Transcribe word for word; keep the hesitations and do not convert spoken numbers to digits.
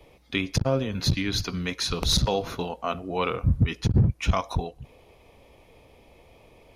The Italians used a mix of sulfur and water with charcoal.